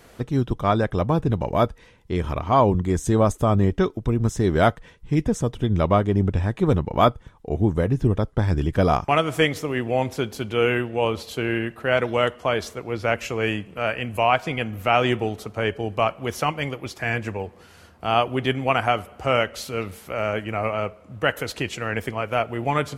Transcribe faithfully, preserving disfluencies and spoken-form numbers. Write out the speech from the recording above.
යුතු කාලයක් ලබා දෙන බවත් ඒ හරහා උන්ගේ සේවාස්ථානයට උපරිම සේවයක් හිත සතුටින් ලබා ගැනීමට හැකිවන බවත් ඔහු වැඩිදුරටත් පැහැදිලි කළා. One of the things that we wanted to do was to create a workplace that was actually uh, inviting and valuable to people, but with something that was tangible. Uh, we didn't want to have perks of, uh, you know, a breakfast kitchen or anything like that. We wanted to